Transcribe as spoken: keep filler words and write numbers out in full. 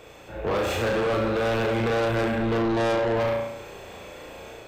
وأشهد أن لا إله إلا الله وحده